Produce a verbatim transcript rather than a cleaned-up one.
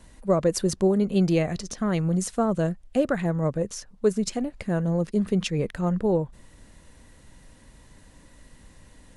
Roberts was born in India at a time when his father, Abraham Roberts, was Lieutenant Colonel of Infantry at Kanpur.